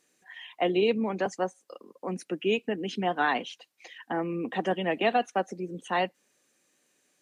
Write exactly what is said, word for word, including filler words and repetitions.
erleben und das, was uns begegnet, nicht mehr reicht. Ähm, Katharina Geratz war zu diesem Zeitpunkt